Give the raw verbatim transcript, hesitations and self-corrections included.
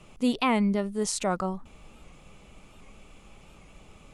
The end of the struggle.